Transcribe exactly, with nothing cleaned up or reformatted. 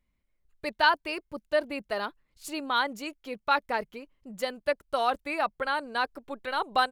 ਪਿਤਾ ਤੇ ਪੁੱਤਰ ਦੀ ਤਰ੍ਹਾਂ, ਸ੍ਰੀਮਾਨ ਜੀ ਕਿਰਪਾ ਕਰਕੇ ਜਨਤਕ ਤੌਰ 'ਤੇ ਆਪਣਾ ਨੱਕ ਪੁੱਟਣਾ ਬੰਦ